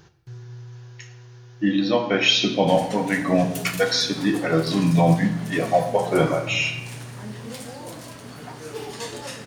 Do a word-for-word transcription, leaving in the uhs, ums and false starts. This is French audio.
Ils empêchent cependant Oregon d'accéder à la zone d'en-but et remportent le match.